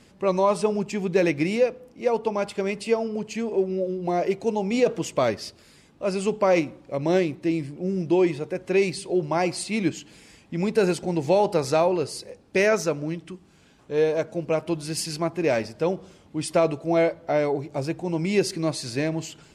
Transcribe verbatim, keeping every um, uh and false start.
para nós é um motivo de alegria e automaticamente é um motivo, uma economia para os pais. Às vezes o pai, a mãe tem um, dois, até três ou mais filhos e muitas vezes quando volta às aulas pesa muito é, comprar todos esses materiais. Então o Estado, com a, a, as economias que nós fizemos,